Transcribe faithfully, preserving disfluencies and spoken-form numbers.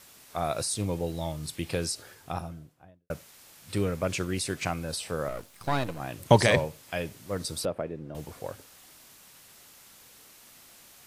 uh, assumable loans because um, I ended up doing a bunch of research on this for a client of mine. Okay. So I learned some stuff I didn't know before.